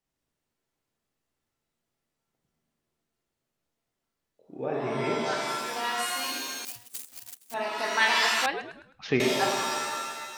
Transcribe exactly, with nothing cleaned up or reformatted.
¿Cuál es? Para calmar, ¿cuál? Sí.